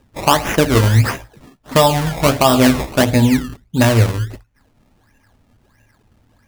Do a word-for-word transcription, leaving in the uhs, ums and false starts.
five siblings from her father's second marriage.